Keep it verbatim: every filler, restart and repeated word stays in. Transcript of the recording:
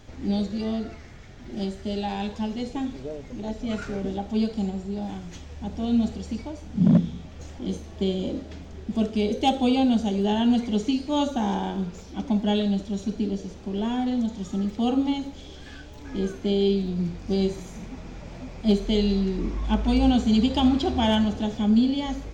nos dio este, la alcaldesa, gracias por el apoyo que nos dio a, a todos nuestros hijos, este, porque este apoyo nos ayudará a nuestros hijos a, a comprarle nuestros útiles escolares, nuestros uniformes, este, y pues este, el apoyo nos significa mucho para nuestras familias.